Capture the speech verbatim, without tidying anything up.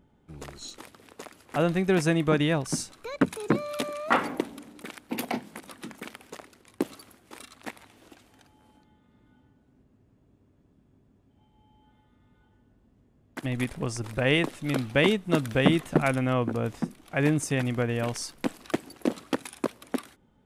I don't think there's anybody else. Maybe it was a bait. I mean, bait, not bait. I don't know, but I didn't see anybody else.